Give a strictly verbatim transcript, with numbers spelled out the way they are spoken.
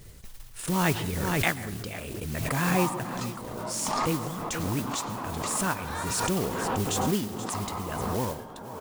fly here fly every day in the guise of eagles. They want to reach the other side of this door, which leads into the other world.